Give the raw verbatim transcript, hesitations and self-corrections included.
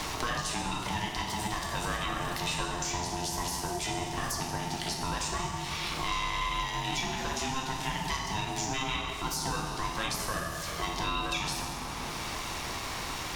Odsyłam tutaj Państwa do